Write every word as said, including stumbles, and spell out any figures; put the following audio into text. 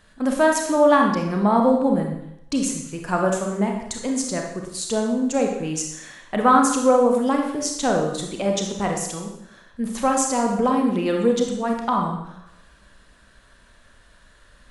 On the first floor landing, a marble woman, decently covered from neck to instep with stone draperies, advanced a row of lifeless toes to the edge of the pedestal, and thrust out blindly a rigid white arm